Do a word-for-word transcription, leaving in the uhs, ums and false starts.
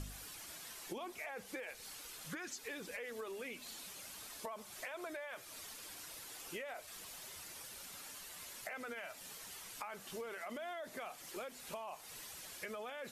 Look at this. This is a release from Eminem. Yes, Eminem on Twitter. America, let's talk. In the last